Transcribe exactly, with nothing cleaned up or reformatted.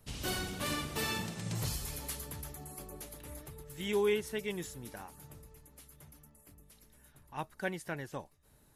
브이오에이 세계뉴스입니다. 아프가니스탄에서